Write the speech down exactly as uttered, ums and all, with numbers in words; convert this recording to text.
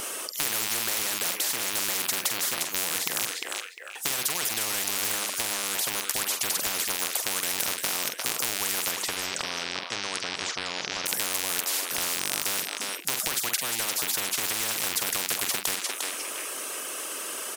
you know, you may end up seeing a major two-front war here. And it's worth noting there are some reports just as we're recording about a wave of activity on in northern Israel, a lot of air alerts, um, the reports which are not substantiated yet, and so I don't think we should take